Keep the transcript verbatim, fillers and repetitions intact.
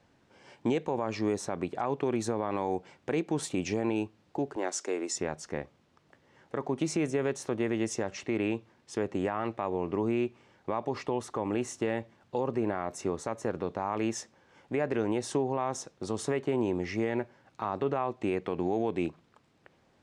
Nepovažuje sa byť autorizovanou pripustiť ženy ku kňazskej vysviacke. V roku tisícdeväťstodeväťdesiatštyri svätý Ján Pavol druhý v apoštolskom liste Ordinatio sacerdotalis vyjadril nesúhlas so svetením žien a dodal tieto dôvody.